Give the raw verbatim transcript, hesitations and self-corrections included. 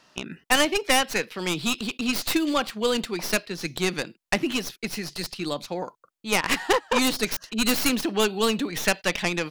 And I think that's it for me. He, he he's too much willing to accept as a given. I think it's it's his just he loves horror. Yeah. he just he just seems to be willing to accept that kind of